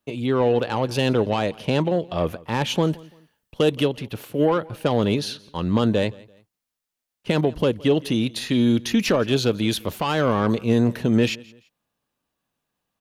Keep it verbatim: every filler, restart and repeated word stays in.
year-old Alexander Wyatt Campbell of Ashland pled guilty to four felonies on Monday. Campbell pled guilty to two charges of the use of a firearm in commission